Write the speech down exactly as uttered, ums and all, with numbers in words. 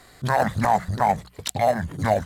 Nom nom nom nom nom.